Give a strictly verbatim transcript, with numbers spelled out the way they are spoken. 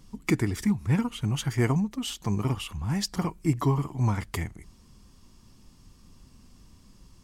Και τελευταίο μέρος ενός αφιερώματος στον Ρώσο μαέστρο Ιγκόρ Μαρκέβιτς.